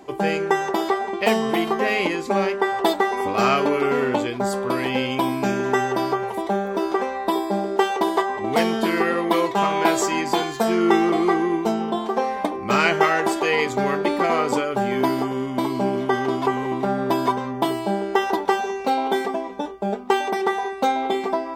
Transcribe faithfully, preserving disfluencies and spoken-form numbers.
thing. Every day is like flowers in spring. Winter will come as seasons do. My heart stays warm because of you.